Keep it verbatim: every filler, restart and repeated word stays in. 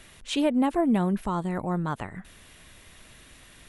She had never known father or mother.